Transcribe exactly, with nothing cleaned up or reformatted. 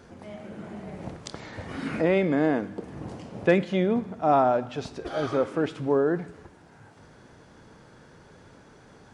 Amen. Thank you. Uh, just as a first word,